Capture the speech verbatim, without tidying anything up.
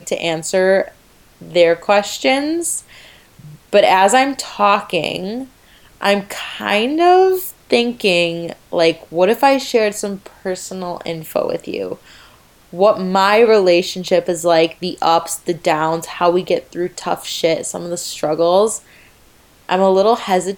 to answer their questions. But as I'm talking, I'm kind of thinking, like, what if I shared some personal info with you? What my relationship is like, the ups, the downs, how we get through tough shit, some of the struggles. I'm a little hesitant